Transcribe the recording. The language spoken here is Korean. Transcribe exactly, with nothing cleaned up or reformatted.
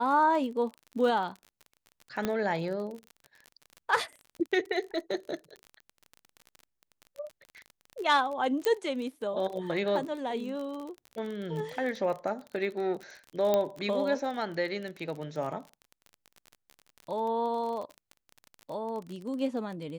아, 이거, 뭐야. 가놀라유. 야, 완전 재밌어. 어, 이거 가놀라유. 좀 타율 좋았다. 그리고 너 어, 미국에서만 내리는 비가 뭔 줄 알아? 어, 어, 미국에서만 내리는